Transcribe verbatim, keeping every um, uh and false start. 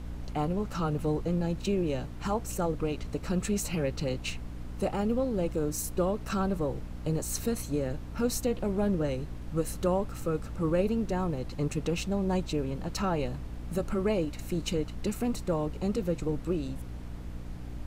Annual Carnival in Nigeria helps celebrate the country's heritage. The annual Lagos Dog Carnival, in its fifth year, hosted a runway with dog folk parading down it in traditional Nigerian attire. The parade featured different dog individual breeds